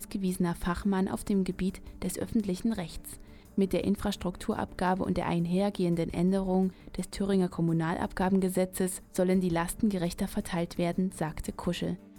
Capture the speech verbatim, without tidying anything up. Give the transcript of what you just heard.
ausgewiesener Fachmann auf dem Gebiet des öffentlichen Rechts. Mit der Infrastrukturabgabe und der einhergehenden Änderung des Thüringer Kommunalabgabengesetzes sollen die Lasten gerechter verteilt werden, sagte Kuschel.